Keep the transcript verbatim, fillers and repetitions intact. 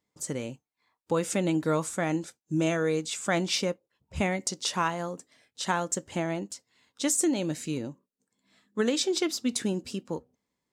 today. Boyfriend and girlfriend, marriage, friendship, parent to child, child to parent, just to name a few. Relationships between people